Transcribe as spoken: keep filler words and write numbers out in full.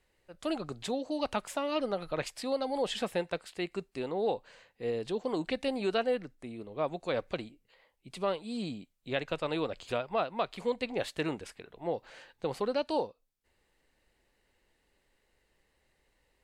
とにかく情報がたくさんある中から必要なものを取捨選択していくっていうのを、えー、情報の受け手に委ねるっていうのが僕はやっぱり一番いいやり方のような気が、まあまあ基本的にはしてるんですけれども、でもそれだと